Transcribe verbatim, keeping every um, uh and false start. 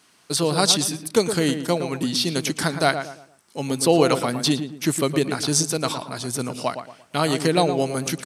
的时候，它其实更可以跟我们理性的去看待我们周围的环境，去分辨哪些是真的好，哪些真的坏，然后也可以让我们去